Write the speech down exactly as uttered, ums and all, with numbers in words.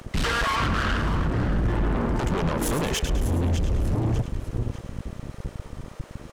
We're not finished.